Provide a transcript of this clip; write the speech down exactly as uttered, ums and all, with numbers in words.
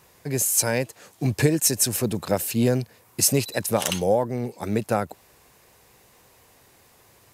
Tageszeit, um Pilze zu fotografieren, ist nicht etwa am Morgen, am Mittag